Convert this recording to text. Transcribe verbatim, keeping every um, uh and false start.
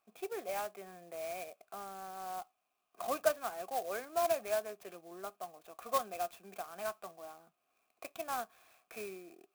팁을 내야 되는데 어, 거기까지만 알고 얼마를 내야 될지를 몰랐던 거죠. 그건 내가 준비를 안 해갔던 거야. 특히나 그